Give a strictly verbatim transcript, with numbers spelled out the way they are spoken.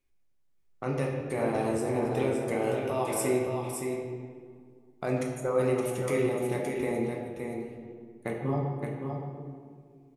عندك آه، زي ما قلت لك آه، طه حسين. عندك ثواني بفتكر لك تاني. كان في واحد